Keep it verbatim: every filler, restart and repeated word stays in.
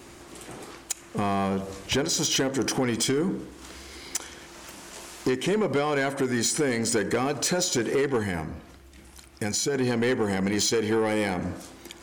Uh, Genesis chapter twenty-two. It came about after these things that God tested Abraham and said to him, Abraham, and he said, Here I am.